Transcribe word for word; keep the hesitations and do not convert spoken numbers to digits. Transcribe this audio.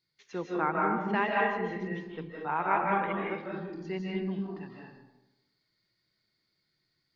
Zur Brandungsseite sind es mit dem Fahrrad noch etwa fünfzehn Minuten.